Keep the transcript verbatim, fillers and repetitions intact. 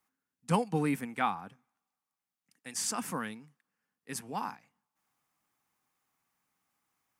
don't believe in God, and suffering is why.